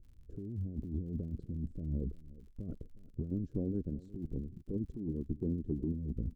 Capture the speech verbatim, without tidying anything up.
Two happy old axemen fouled, but, round-shouldered and stooping, they too were beginning to lean over.